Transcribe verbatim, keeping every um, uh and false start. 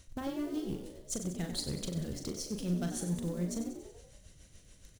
"By your leave," said the counsellor to the hostess, who came bustling towards him.